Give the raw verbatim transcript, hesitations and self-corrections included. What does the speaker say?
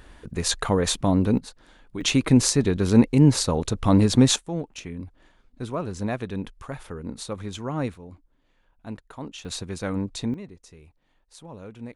this correspondence, which he considered as an insult upon his misfortune, as well as an evident preference of his rival, and conscious of his own timidity, swallowed an